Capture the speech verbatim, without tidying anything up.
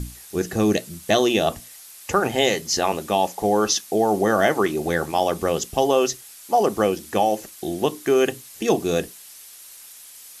with code BELLYUP. Turn heads on the golf course or wherever you wear Mahler Bros polos. Mahler Bros Golf. Look good, feel good,